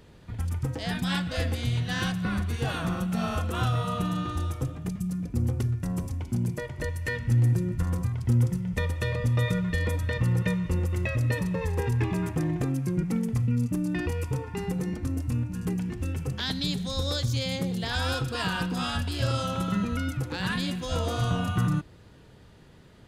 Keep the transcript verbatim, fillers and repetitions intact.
ẹ má pè mí lákànbí ọkọ mọ́ o. ànífowóṣe la ó pè àkànbí o. ànífowó.